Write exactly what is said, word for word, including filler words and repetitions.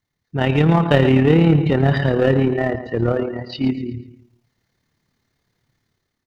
مگه ما غریبه‌ایم که نه خبری نه اطلاعی نه چیزی؟